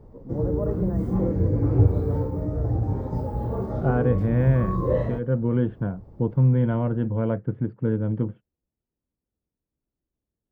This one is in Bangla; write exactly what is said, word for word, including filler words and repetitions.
আরে হ্যাঁ, এটা বলিস না। প্রথম দিন আমার যে ভয় লাগতেছিল স্কুলে যেতে, আমি তো